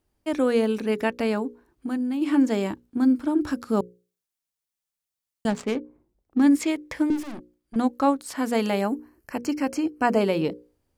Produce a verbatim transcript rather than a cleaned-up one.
Royal रेगाटायाव मोन्नै हानजाया मोनफ्रोम फाखोआव गासे मोनसे थोंजों नकआउट साजायलायाव खाथि खाथि बादायलायो।